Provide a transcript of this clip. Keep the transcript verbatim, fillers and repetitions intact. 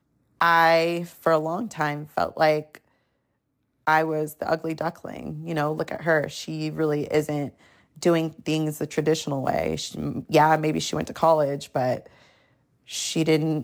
I, for a long time, felt like I was the ugly duckling. You know, look at her. She really isn't doing things the traditional way. She, yeah, maybe she went to college, but she didn't